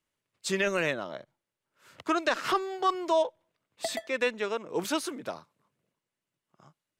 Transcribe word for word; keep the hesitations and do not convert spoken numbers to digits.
진행을 해나가요. 그런데 한 번도 쉽게 된 적은 없었습니다.